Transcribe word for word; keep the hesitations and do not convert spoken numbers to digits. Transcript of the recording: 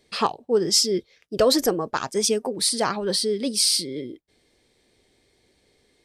好，或者是你都是怎么把这些故事啊，或者是历史